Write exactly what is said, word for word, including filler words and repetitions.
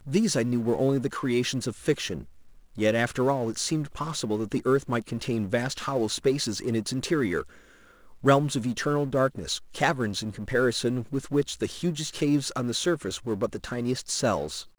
These I knew were only the creations of fiction, yet after all it seemed possible that the earth might contain vast hollow spaces in its interior, realms of eternal darkness, caverns in comparison with which the hugest caves on the surface were but the tiniest cells.